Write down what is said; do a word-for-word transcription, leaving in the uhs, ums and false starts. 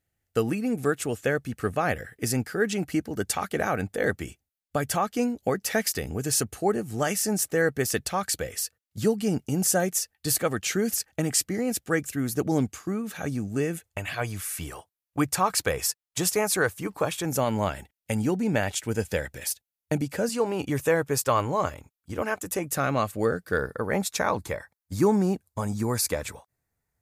The leading virtual therapy provider is encouraging people to talk it out in therapy. By talking or texting with a supportive, licensed therapist at Talkspace, you'll gain insights, discover truths, and experience breakthroughs that will improve how you live and how you feel. With Talkspace, just answer a few questions online, and you'll be matched with a therapist. And because you'll meet your therapist online, you don't have to take time off work or arrange childcare. You'll meet on your schedule.